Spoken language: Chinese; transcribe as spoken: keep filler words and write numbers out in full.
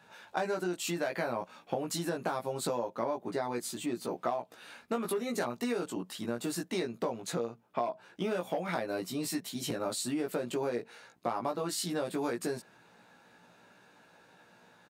按照这个趋势来看哦，宏基正大丰收哦，搞不好股价会持续的走高。那么昨天讲的第二个主题呢，就是电动车。好，因为鸿海呢已经是提前了十月份就会把 Model C 呢就会正。